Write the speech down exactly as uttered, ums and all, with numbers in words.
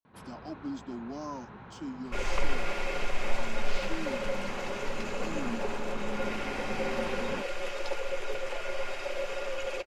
that opens the world to your soul.